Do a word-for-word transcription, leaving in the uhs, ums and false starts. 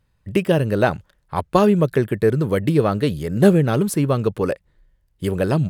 வட்டிக்காரங்கலாம் அப்பாவி மக்கள்கிட்ட இருந்து வட்டிய வாங்க என்ன வேணாலும் செய்வாங்க போல, இவங்கெல்லாம்